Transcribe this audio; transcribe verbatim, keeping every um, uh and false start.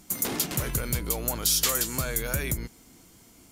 Make a nigga wanna straight make hate me.